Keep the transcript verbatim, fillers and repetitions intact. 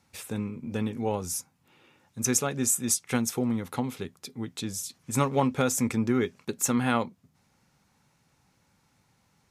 than than it was. And so it's like this this transforming of conflict, which is, it's not one person can do it, but somehow